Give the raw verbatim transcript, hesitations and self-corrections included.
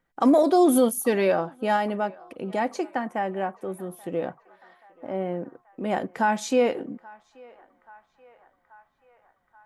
Ama o da uzun sürüyor. Yani bak gerçekten telgraf da uzun sürüyor. Ee, ya karşıya